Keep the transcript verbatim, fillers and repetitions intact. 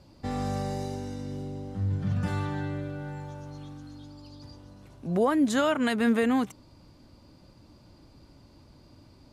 Buongiorno e benvenuti.